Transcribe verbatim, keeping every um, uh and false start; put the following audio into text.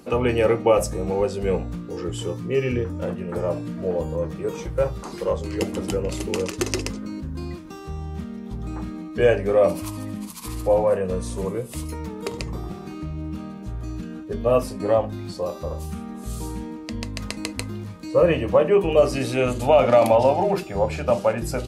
Давление рыбацкое мы возьмем, уже все отмерили, один грамм молотого перчика, сразу емкость для настоя, пять грамм поваренной соли, пятнадцать грамм сахара. Смотрите, пойдет у нас здесь два грамма лаврушки, вообще там по рецепту